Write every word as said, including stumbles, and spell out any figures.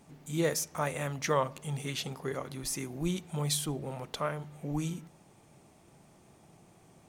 Yes, I am drunk in Haitian Creole. You say oui, moi sou one more time. Oui,